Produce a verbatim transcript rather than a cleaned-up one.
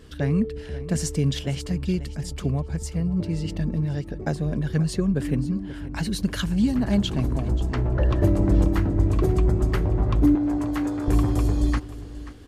drängt, dass es denen schlechter geht als Tumorpatienten, die sich dann in der, Re- also in der Remission befinden. Also es ist eine gravierende Einschränkung.